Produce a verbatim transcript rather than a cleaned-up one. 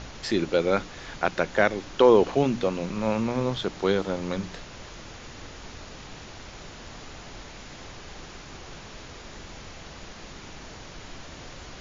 decir, ¿verdad? Atacar todo junto, no, no, no, no se puede realmente.